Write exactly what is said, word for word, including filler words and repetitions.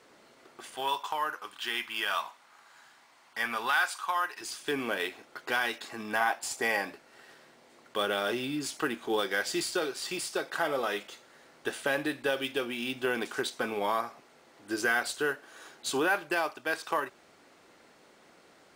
foil card of J B L. And the last card is Finlay, a guy I cannot stand. But uh, he's pretty cool, I guess. He stuck, he stuck kind of like defended W W E during the Chris Benoit disaster. So without a doubt, the best card